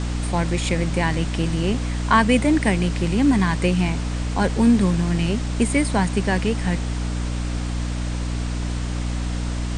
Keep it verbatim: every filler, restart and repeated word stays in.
Oxford विश्वविद्यालय के लिए आवेदन करने के लिए मनाते हैं और उन दोनों ने इसे स्वास्तिका के घर